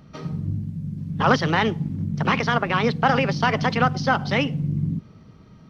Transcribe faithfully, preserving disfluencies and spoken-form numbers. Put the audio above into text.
Now listen, men. To make us out of a guy, you better leave a socket touching off the sub, see?